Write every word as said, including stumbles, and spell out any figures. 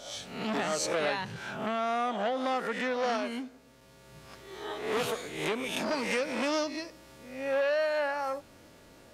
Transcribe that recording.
I was yeah. like, oh, I'm holding on for dear life. Mm-hmm. Give me, come get me, little, yeah.